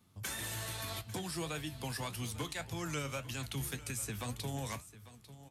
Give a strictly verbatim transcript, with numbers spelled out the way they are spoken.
Bonjour David, bonjour à tous. Boca Paul va bientôt fêter ses vingt ans.